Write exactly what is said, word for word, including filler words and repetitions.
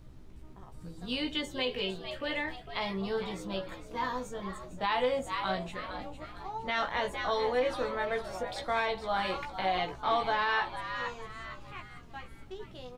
You just make a Twitter and you'll just make thousands. That is untrue. Now, as always, remember to subscribe, like, and all that. By speaking